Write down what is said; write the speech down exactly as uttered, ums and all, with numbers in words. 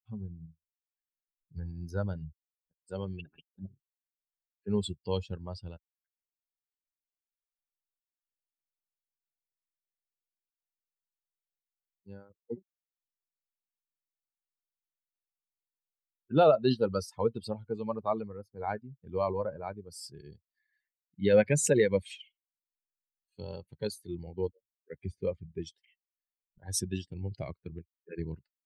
من من زمن زمن من ألفين وستاشر مثلا. يعني لا لا ديجيتال بس. حاولت بصراحه كذا مره اتعلم الرسم العادي اللي هو على الورق العادي، بس يا بكسل يا بفشل. ففكست الموضوع ده، ركزت بقى في الديجيتال. بحس الديجيتال ممتع اكتر بالنسبه لي برضه.